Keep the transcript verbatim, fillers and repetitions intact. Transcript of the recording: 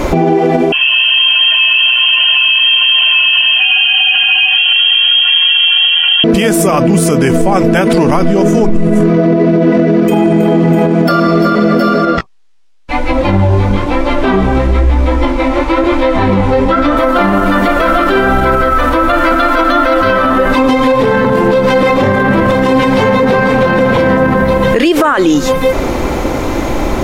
Piesă adusă de fan teatru radiofonic. Rivalii.